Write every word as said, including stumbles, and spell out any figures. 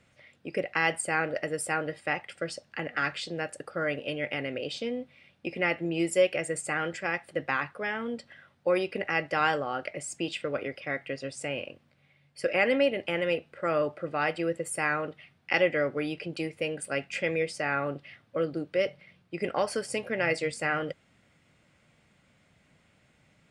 You could add sound as a sound effect for an action that's occurring in your animation. You can add music as a soundtrack for the background, or you can add dialogue as speech for what your characters are saying. So Animate and Animate Pro provide you with a sound editor where you can do things like trim your sound or loop it. You can also synchronize your sound